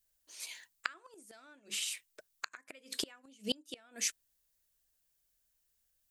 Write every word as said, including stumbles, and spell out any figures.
Há uns anos, acredito que há uns vinte anos,